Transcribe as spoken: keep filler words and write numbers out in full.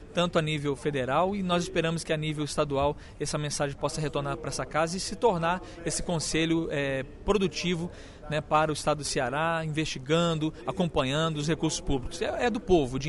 tanto a nível federal, e nós esperamos que a nível estadual essa mensagem possa retornar para essa casa e se tornar esse conselho é, produtivo, né, para o estado do Ceará, investigando, acompanhando os recursos públicos. É, é do povo.